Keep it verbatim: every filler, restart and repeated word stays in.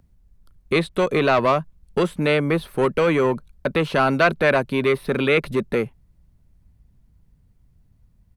ਇਸ ਤੋਂ ਇਲਾਵਾ, ਉਸ ਨੇ ਮਿਸ ਫੋਟੋ ਯੋਗ ਅਤੇ ਸ਼ਾਨਦਾਰ ਤੈਰਾਕੀ ਦੇ ਸਿਰਲੇਖ ਜਿੱਤੇ।